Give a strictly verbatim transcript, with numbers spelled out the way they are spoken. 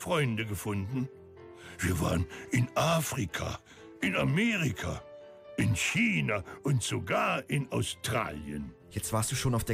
Freunde gefunden. Wir waren in Afrika, in Amerika, in China und sogar in Australien. Jetzt warst du schon auf der